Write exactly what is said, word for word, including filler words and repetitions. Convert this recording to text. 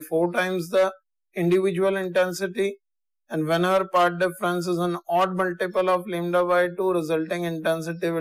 four times the individual intensity, and whenever part difference is an odd multiple of lambda by two, resulting intensity will